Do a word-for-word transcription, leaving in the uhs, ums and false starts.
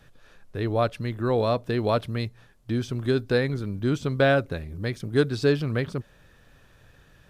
They watch me grow up. They watch me do some good things and do some bad things, make some good decisions, make some